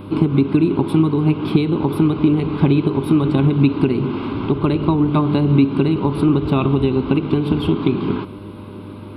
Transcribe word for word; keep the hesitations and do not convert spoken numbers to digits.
एक है बिक्री, ऑप्शन नंबर दो है खेद, ऑप्शन नंबर तीन है खरीद, ऑप्शन नंबर चार है बिक्रे। तो क्रय का उल्टा होता है बिक्रे, ऑप्शन नंबर चार हो जाएगा correct answer. So thank you.